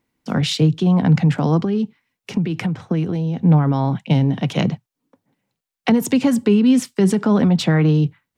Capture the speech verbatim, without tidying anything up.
or shaking uncontrollably can be completely normal in a kid. And it's because babies' physical immaturity